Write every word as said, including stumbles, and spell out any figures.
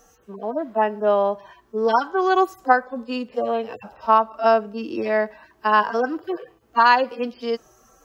smaller bundle. Love the little sparkle detailing at the top of the ear. Uh, eleven point five inches